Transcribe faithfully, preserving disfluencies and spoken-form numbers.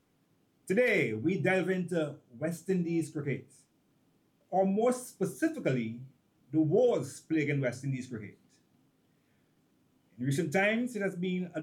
Today, we delve into West Indies cricket, or more specifically, the wars plaguing West Indies cricket. In recent times, it has been a